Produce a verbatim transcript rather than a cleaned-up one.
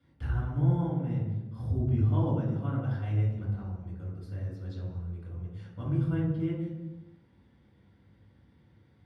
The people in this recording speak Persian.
تمام خوبی ها و بدی ها رو به خیریتی ما تمام میکنیم. دوستای عزیز و جوانان گرامی، ما میخوایم که